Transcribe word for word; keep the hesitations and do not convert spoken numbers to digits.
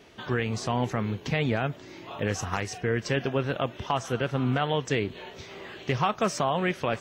Green song from Kenya. It is high-spirited with a positive melody. The haka song reflects